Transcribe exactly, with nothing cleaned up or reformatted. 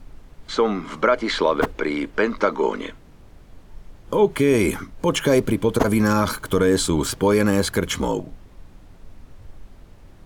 Som v Bratislave pri Pentagóne. OK, počkaj pri potravinách, ktoré sú spojené s krčmou.